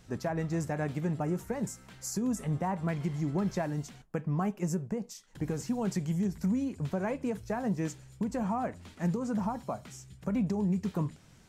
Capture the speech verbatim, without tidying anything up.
The challenges that are given by your friends. Suze and Dad might give you one challenge, but Mike is a bitch because he wants to give you three variety of challenges which are hard, and those are the hard parts. But you don't need to compare.